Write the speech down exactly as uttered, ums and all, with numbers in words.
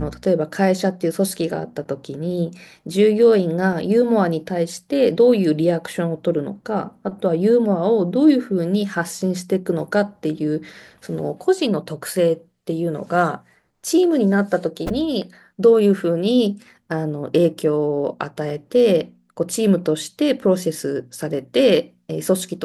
例えば会社っていう組織があった時に、従業員がユーモアに対してどういうリアクションを取るのか、あとはユーモアをどういうふうに発信していくのかっていう、その個人の特性っていうのが、チームになった時にどういうふうにあの影響を与えて、こうチームとしてプロセスされて、えー組織と